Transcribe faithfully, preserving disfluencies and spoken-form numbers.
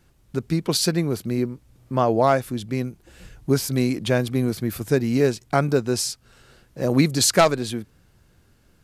The people sitting with me, my wife, who's been with me, Jane's been with me for thirty years, under this, and we've discovered as we've